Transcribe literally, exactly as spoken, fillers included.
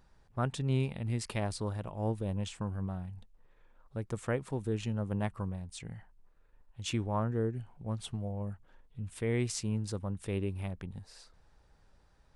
Montagny and his castle had all vanished from her mind, like the frightful vision of a necromancer, and she wandered once more in fairy scenes of unfading happiness.